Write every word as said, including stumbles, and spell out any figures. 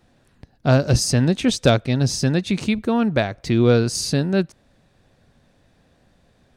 a, a sin that you're stuck in, a sin that you keep going back to, a sin that